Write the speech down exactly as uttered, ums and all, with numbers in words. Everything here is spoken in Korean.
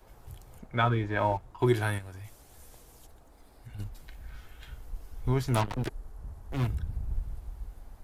나도 이제 어 거기를 다니는 거지. 음. 훨씬 낫고. 응.